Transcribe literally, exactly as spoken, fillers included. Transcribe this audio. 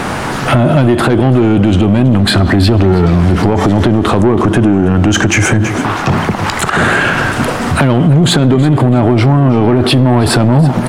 un, un des très grands de, de ce domaine, donc c'est un plaisir de, de pouvoir présenter nos travaux à côté de, de ce que tu fais. Alors nous, c'est un domaine qu'on a rejoint relativement récemment,